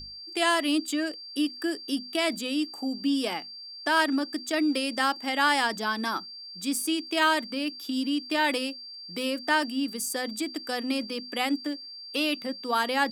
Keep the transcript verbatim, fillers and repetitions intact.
तेहारें च इक इक्कै जेही खूबी ऐ धार्मक झंडे दा फैह्राया जाना जिस्सी तेहार दे खीरी ध्याड़े देवता गी विसर्जित करने दे परैंत्त हेठ तोआरेआ